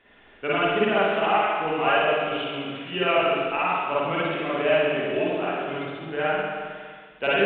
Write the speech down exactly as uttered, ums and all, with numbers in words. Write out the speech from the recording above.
Wenn man Kinder fragt, so im Alter zwischen vier bis acht, was möchte ich mal werden, wenn ich groß sein, was möchtest du werden, dann